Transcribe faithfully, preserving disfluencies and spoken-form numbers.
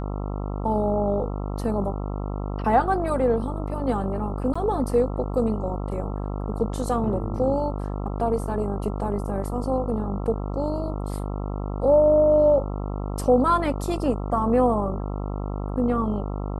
어, 제가 막 다양한 요리를 하는 편이 아니라 그나마 제육볶음인 것 같아요. 그 고추장 음, 넣고 앞다리살이나 뒷다리살 사서 그냥 볶고, 어, 저만의 킥이 있다면 그냥